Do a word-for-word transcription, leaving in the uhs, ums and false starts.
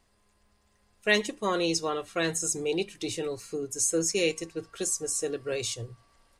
Frangipani is one of France's many traditional foods associated with Christmas celebration.